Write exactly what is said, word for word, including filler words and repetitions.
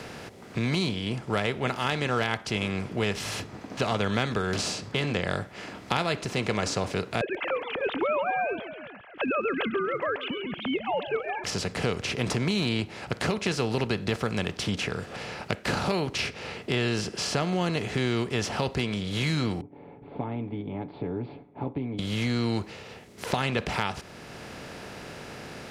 me, right, when I'm interacting with the other members in there, I like to think of myself as, as a coach. And to me, a coach is a little bit different than a teacher. A coach is someone who is helping you find the answers, helping you find a path.